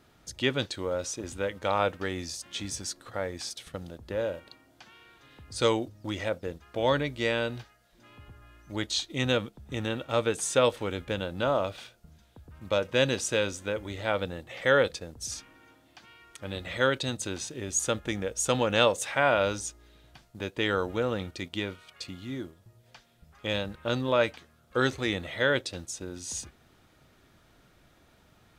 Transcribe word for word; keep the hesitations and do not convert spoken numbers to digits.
is given to us is that God raised Jesus Christ from the dead. So we have been born again, which in, a, in and of itself would have been enough. But then it says that we have an inheritance. An inheritance is, is something that someone else has that they are willing to give to you. And unlike earthly inheritances,